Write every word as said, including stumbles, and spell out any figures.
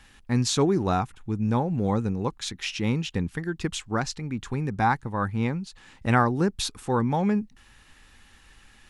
And so we left with no more than looks exchanged and fingertips resting between the back of our hands and our lips for a moment.